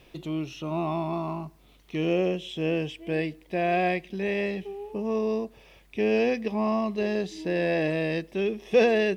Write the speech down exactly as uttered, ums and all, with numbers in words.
touchant, que ce spectacle est faux, que grande est cette fête.